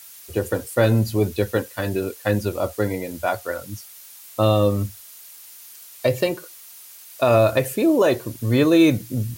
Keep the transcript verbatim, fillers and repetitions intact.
different friends with different kind of kinds of upbringing and backgrounds. Um, I think uh, I feel like really